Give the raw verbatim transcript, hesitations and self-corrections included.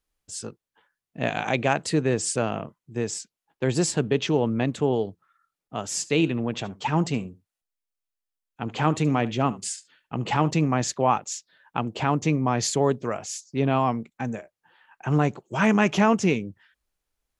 So I got to this, uh, this, there's this habitual mental uh, state in which I'm counting. I'm counting my jumps. I'm counting my squats. I'm counting my sword thrusts. You know, I'm, and I'm like, why am I counting?